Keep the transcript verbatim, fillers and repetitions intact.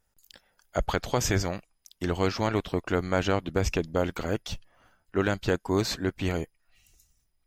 Après trois saisons, il rejoint l'autre club majeur du basket-ball grec, l'Olympiakós Le Pirée.